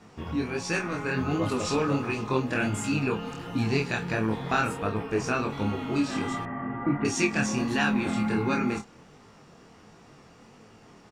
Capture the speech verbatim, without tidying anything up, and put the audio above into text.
Y reservas del mundo solo un rincón tranquilo y dejas caer los párpados pesados como juicios y te secas sin labios y te duermes